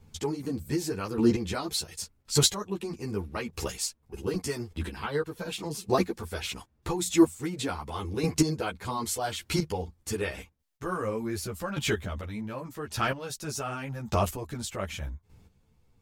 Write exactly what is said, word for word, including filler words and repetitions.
don't even visit other leading job sites. So start looking in the right place. With LinkedIn, you can hire professionals like a professional. Post your free job on linkedin dot com slash people today. Burrow is a furniture company known for timeless design and thoughtful construction.